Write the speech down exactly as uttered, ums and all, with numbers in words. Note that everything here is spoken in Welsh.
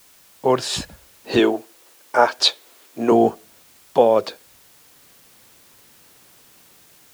wrth, hyw, at, nhw, bod.